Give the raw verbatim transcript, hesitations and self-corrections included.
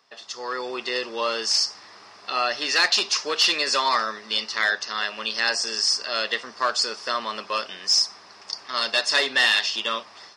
The tutorial we did was uh, he's actually twitching his arm the entire time when he has his uh, different parts of the thumb on the buttons. Uh, that's how you mash. You don't